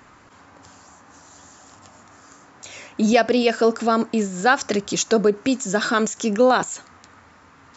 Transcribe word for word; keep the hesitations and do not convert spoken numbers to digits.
я приехал к вам из завтраки чтобы пить за хамский глаз